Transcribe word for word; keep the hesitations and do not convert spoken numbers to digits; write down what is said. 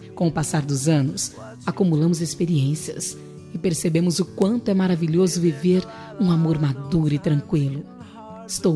Com o passar dos anos, acumulamos experiências e percebemos o quanto é maravilhoso viver um amor maduro e tranquilo. Estou